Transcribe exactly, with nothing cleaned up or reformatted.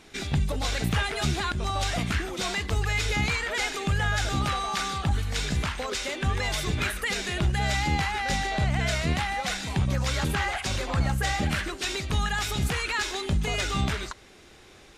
Como te extraño, mi amor, yo me tuve que ir de tu lado, porque no me supiste entender. ¿Qué voy a hacer? ¿Qué voy a hacer? Yo que mi corazón siga contigo.